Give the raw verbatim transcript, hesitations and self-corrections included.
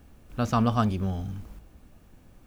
เราซ้อมละครกี่โมง